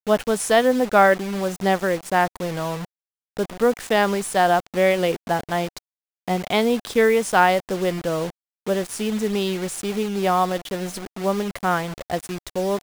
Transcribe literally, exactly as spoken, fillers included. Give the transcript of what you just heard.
What was said in the garden was never exactly known, but the Brooke family sat up very late that night, and any curious eye at the window would have seen to me receiving the homage of his womankind as he told